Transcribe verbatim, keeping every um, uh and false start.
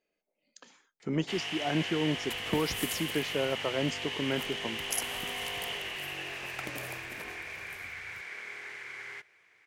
Für mich ist die Einführung sektorspezifischer Referenzdokumente vom